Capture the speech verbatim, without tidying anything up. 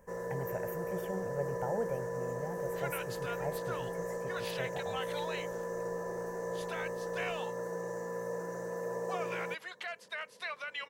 Eine Veröffentlichung über die Baudenkmäler des westlichen Kreisgebietes steht bis heute aus. Stand still! Well then, if you can't stand still, then you